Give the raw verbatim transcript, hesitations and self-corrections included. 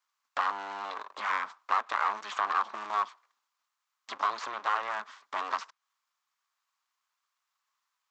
dann ja, bleibt ja eigentlich dann auch nur noch die Bronzemedaille, denn das